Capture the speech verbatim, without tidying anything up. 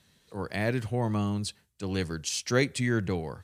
or added hormones delivered straight to your door.